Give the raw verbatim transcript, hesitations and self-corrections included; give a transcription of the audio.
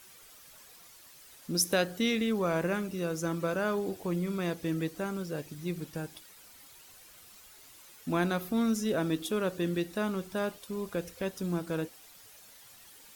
Mstatili wa rangi ya zambarau uko nyuma ya pembe tano za kijivu tatu. Mwanafunzi amechora pembe tano tatu katikati mwa karatasi.